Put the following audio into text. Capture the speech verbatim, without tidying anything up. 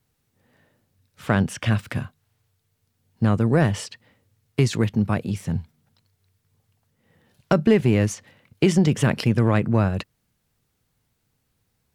Franz Kafka. Now the rest is written by Ethan. Oblivious isn't exactly the right word.